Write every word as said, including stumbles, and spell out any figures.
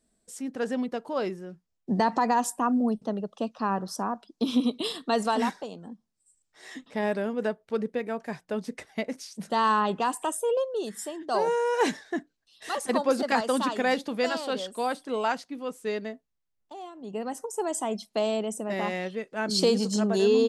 Sim, trazer muita coisa? Dá pra gastar muito, amiga, porque é caro, sabe? Mas vale a pena. Caramba, dá pra poder pegar o cartão de crédito. Dá, e gastar sem limite, sem dó. Mas Aí como depois o você vai cartão de sair de crédito vem nas suas férias? costas e lasca em você, né? É, amiga, mas como você vai sair de férias, você vai estar É, ve- cheio amiga, de tô trabalhando dinheiro.